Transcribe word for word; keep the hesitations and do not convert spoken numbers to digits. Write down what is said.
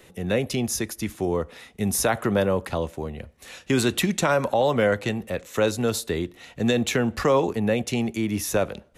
in nineteen sixty-four in Sacramento, California. He was a two-time All-American at Fresno State and then turned pro in nineteen eighty-seven.